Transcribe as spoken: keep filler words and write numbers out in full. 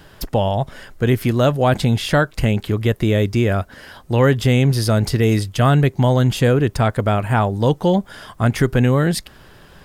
ball, but if you love watching Shark Tank, you'll get the idea. Laura James is on today's John McMullen Show to talk about how local entrepreneurs